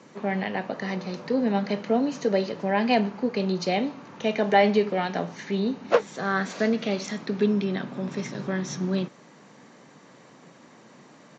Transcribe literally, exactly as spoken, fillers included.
korang nak dapatkan hadiah itu, memang Kai promise tu bagi kat korang kan, buku Candy Jam. Kai akan belanja korang tau, free. uh, Sebenarnya Kai ada satu benda nak confess kat korang semua.